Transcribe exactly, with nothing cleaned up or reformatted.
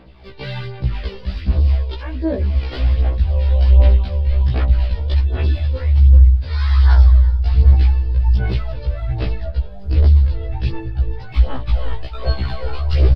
I'm good.